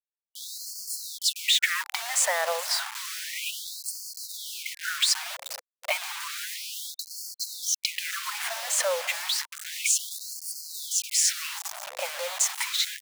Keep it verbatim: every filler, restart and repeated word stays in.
Strapped in the saddles. Safe and to get away from the soldiers. You sleep and then sufficient.